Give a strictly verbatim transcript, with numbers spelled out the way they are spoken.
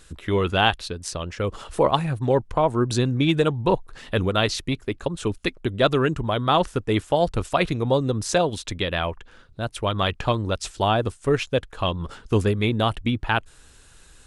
"Cure that," said Sancho, "for I have more proverbs in me than a book, and when I speak they come so thick together into my mouth that they fall to fighting among themselves to get out. That's why my tongue lets fly the first that come, though they may not be pat."